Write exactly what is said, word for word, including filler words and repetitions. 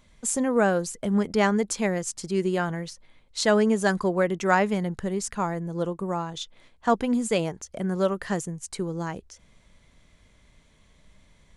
Wilson arose and went down the terrace to do the honors, showing his uncle where to drive in and put his car in the little garage, helping his aunt and the little cousins to alight.